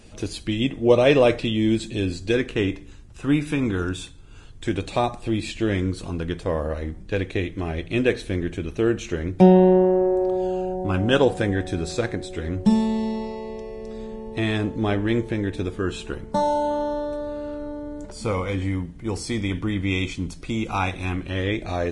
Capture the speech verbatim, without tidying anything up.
to speed. What I like to use is dedicate three fingers to the top three strings on the guitar. I dedicate my index finger to the third string, my middle finger to the second string, and my ring finger to the first string. So as you, you'll see the abbreviations P I M A, I